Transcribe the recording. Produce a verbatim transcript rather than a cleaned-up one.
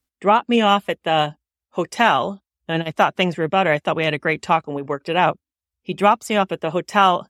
dropped me off at the hotel, and I thought things were better. I thought we had a great talk and we worked it out. He drops me off at the hotel